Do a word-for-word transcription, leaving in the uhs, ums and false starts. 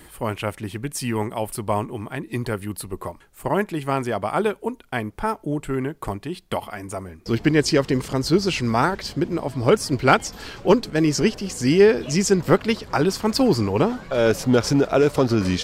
freundschaftliche Beziehungen aufzubauen, um ein Interview zu bekommen. Freundlich waren sie aber alle und ein paar O-Töne konnte ich doch einsammeln. So, ich bin jetzt hier auf dem französischen Markt, mitten auf dem Holstenplatz und wenn ich es richtig sehe, Sie sind wirklich alles Franzosen, oder? Äh, wir sind alle Französisch.